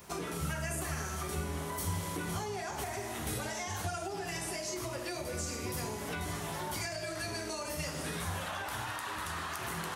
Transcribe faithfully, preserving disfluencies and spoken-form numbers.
How's that sound? Oh yeah, okay. When a, when a woman asks say she's gonna do it with you, you know, you gotta do a little bit more than this.